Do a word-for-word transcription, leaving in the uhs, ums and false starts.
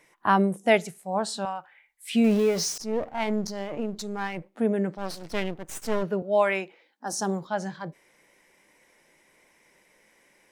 I'm thirty-four, so a few years still, and uh, into my premenopausal journey, but still the worry as someone who hasn't had